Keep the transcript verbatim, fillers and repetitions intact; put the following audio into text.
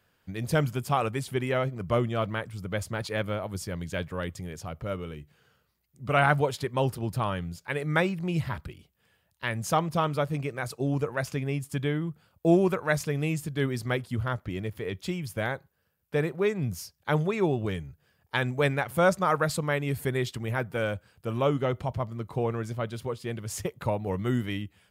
In terms of the title of this video, I think the Boneyard match was the best match ever. Obviously, I'm exaggerating and it's hyperbole. But I have watched it multiple times, and it made me happy. And sometimes I think it, that's all that wrestling needs to do. All that wrestling needs to do is make you happy. And if it achieves that, then it wins. And we all win. And when that first night of WrestleMania finished and we had the, the logo pop up in the corner as if I just watched the end of a sitcom or a movie,